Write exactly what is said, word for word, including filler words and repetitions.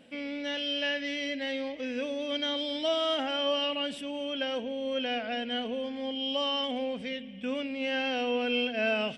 إن الذين يؤذون الله ورسوله لعنهم الله في الدنيا والآخرة